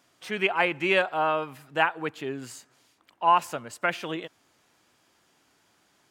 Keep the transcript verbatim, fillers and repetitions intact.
to the idea of that which is awesome, especially in